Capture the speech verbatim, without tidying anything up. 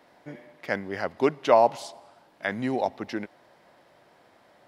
can we have good jobs and new opportunities.